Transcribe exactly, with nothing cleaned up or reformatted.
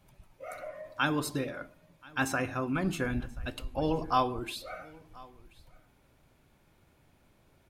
I was there, as I have mentioned, at all hours.